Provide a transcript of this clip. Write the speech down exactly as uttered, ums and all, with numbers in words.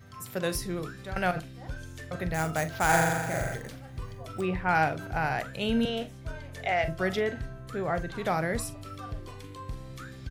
For those who don't know, it's broken down by five characters. We have uh, Amy and Bridget, who are the two daughters.